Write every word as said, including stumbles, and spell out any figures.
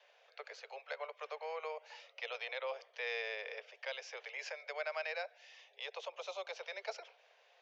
que se cumpla con los protocolos, que los dineros este, fiscales se utilicen de buena manera, y estos son procesos que se tienen que hacer.